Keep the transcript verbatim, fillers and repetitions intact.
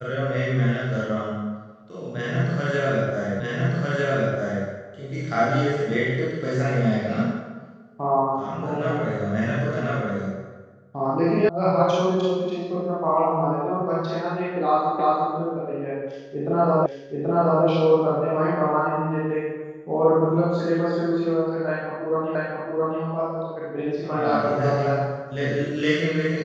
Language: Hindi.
अगर मैं मेहनत कर रहा हूँ, तो मेहनत तो हर जगह लगता है, मेहनत तो हर जगह लगता है, क्योंकि खाली ऐसे बैठ के तो पैसा नहीं आएगा ना। हाँ काम करना तो पड़ेगा, मेहनत तो करना पड़ेगा। हाँ लेकिन यार अगर हर छोटी छोटी चीज को इतना पहाड़ बना देते हैं, और बच्चे ना देख क्लास क्लास में तुझे पता ही है, इतना ज्यादा शोर करते हैं भाई, पढ़ाने नहीं देते। और मतलब सिलेबस भी उसी वजह से टाइम पर पूरा नहीं टाइम पर पूरा नहीं हो पाता, तो फिर प्रिंसिपल हाँ डांट ये लग है, जाता है। ले, लेकिन लेकिन